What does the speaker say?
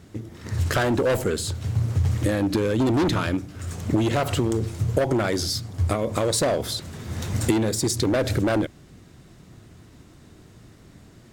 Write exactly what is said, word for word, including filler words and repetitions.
kind offers. And uh, in the meantime, we have to organize our, ourselves in a systematic manner.